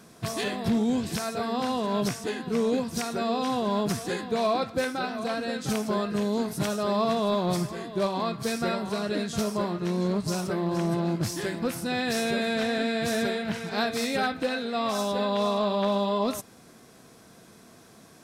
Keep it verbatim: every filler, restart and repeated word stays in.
روح سلام روح سلام داد به محضر شما نوح سلام داد به محضر شما نوح سلام حسین علی عبدالله